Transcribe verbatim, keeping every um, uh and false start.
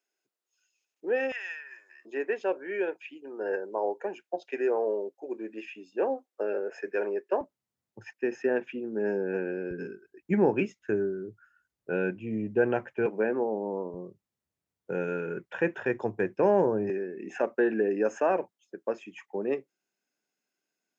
Oui, j'ai déjà vu un film euh, marocain, je pense qu'il est en cours de diffusion euh, ces derniers temps. C'était, c'est un film euh, humoriste euh, euh, du, d'un acteur vraiment euh, très très compétent. Et il s'appelle Yassar, je ne sais pas si tu connais.